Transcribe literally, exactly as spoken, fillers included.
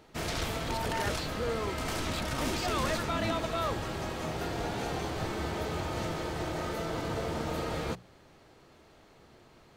That's true. Here we go, everybody on the boat.